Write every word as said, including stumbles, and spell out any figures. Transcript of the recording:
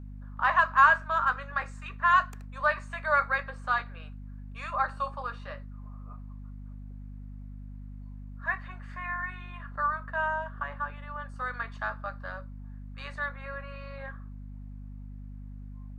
I have asthma, I'm in my C PAP, you light a cigarette right beside me. You are so full of shit. Hi Pink Fairy, Veruca, hi, how you doing? Sorry my chat fucked up. Beezer Beauty.